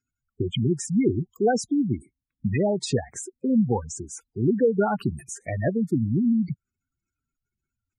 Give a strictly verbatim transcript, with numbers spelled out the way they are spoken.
which makes you less busy. Mail checks, invoices, legal documents, and everything you need